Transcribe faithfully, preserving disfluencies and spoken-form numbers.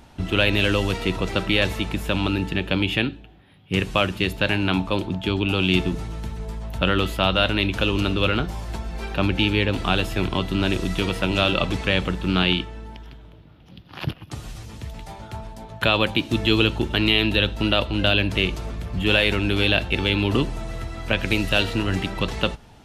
July నెలలో వచ్చే కొత్త పీఆర్సీకి సంబంధించిన కమిషన్ ఏర్పాటు చేస్తారనే నమ్మకం ఉద్యోగుల్లో లేదు. త్వరలో సాధారణ ఎన్నికలు ఉన్నందువలన కమిటీ వేయడం ఆలస్యం అవుతుందని ఉద్యోగ సంఘాలు అభిప్రాయపడుతున్నాయి. కాబట్టి ఉద్యోగులకు అన్యాయం జరగకుండా ఉండాలంటే జూలై రెండు వేల ఇరవై మూడు ప్రకటించాల్సినటువంటి కొత్త